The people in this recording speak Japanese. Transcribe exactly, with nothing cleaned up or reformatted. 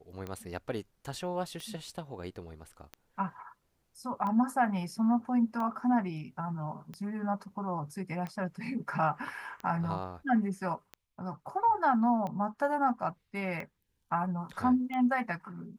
思いますね。やっぱり多少は出社した方がいいと思いますか？あ、そう、あ、まさにそのポイントはかなりあの重要なところをついていらっしゃるというか、あの、あなんですよ。あのコロナの真っ只中って、あのあ、はい。完全在宅